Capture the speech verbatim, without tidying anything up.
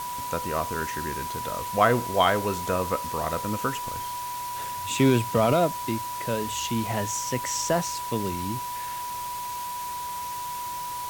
that the author attributed to Dove? Why why was Dove brought up in the first place? She was brought up because she has successfully